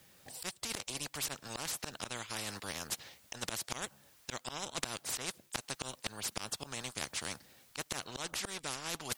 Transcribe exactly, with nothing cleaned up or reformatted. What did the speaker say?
fifty to eighty percent less than other high-end brands. And the best part? They're all about safe, ethical, and responsible manufacturing. Get that luxury vibe with